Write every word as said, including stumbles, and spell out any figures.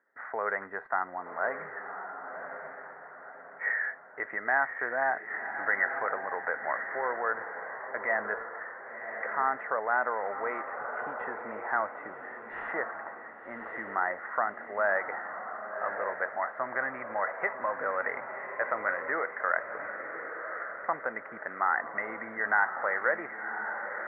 floating just on one leg. If you master that, you bring your foot a little bit more forward. Again, this contralateral weight teaches me how to shift into my front leg a little bit more. So I'm going to need more hip mobility if I'm going to do it correctly. Something to keep in mind. Maybe you're not quite ready